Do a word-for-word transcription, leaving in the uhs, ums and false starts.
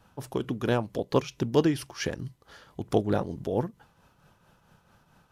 в който Греъм Потър ще бъде изкушен от по-голям отбор.